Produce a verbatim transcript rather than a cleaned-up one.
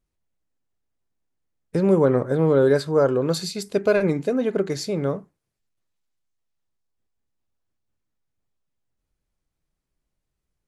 Es muy bueno, es muy bueno, deberías jugarlo. No sé si esté para Nintendo, yo creo que sí, ¿no?